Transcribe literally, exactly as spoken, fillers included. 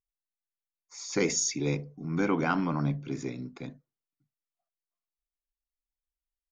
Sessile, un vero gambo non è presente.